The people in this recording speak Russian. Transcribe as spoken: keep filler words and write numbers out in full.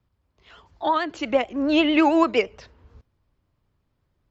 Он тебя не любит.